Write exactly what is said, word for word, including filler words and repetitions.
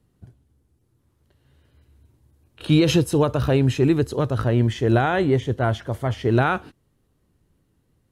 כי יש את צורת החיים שלי וצורת החיים שלה, יש את ההשקפה שלה.